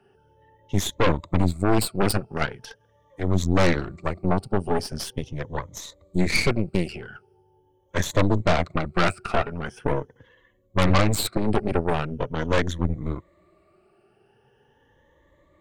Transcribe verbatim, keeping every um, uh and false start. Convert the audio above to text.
He spoke, but his voice wasn't right. It was layered, like multiple voices speaking at once. You shouldn't be here. I stumbled back, my breath caught in my throat. My mind screamed at me to run, but my legs wouldn't move.